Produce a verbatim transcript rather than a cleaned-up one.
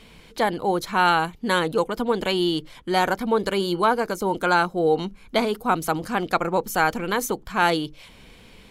จันทร์โอชานายกรัฐมนตรีและรัฐมนตรีว่าการกระทรวงกลาโหมได้ให้ความสำคัญกับระบบสาธารณสุขไทย